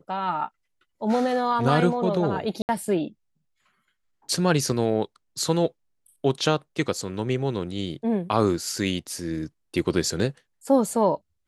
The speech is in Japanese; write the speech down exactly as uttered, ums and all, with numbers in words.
か重めの甘いものが行きやすい。つまりその、そのお茶っていうかその飲み物に合うスイーツっていうことですよね。そうそう。